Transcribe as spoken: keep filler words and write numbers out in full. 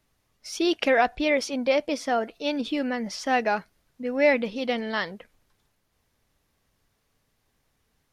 Seeker appears in the episode "Inhumans Saga: Beware the Hidden Land".